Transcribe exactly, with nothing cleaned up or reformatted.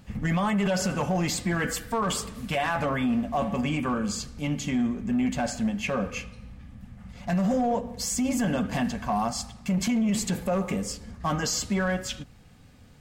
reminded us of the Holy Spirit's first gathering of believers into the New Testament church. And the whole season of Pentecost continues to focus on the Spirit's